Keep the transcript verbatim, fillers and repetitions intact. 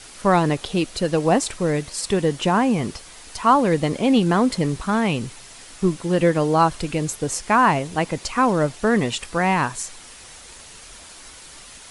For on a cape to the westward stood a giant, taller than any mountain pine, who glittered aloft against the sky like a tower of burnished brass.